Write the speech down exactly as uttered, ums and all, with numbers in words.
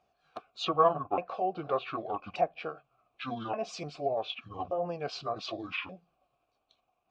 Surrounded by cold industrial architecture, Juliana seems lost in her loneliness and isolation.